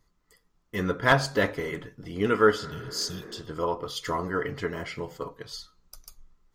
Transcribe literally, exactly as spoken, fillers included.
In the past decade, the university has sought to develop a stronger international focus.